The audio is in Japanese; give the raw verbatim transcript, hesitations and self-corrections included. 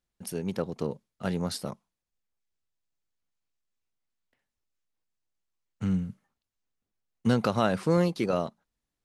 やつ見たことありました。うん。なんかはい、雰囲気が